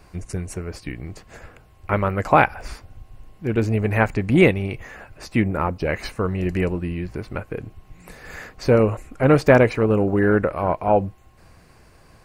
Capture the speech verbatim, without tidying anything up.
instance of a student, I'm on the class. There doesn't even have to be any student objects for me to be able to use this method. So I know statics are a little weird. Uh, I'll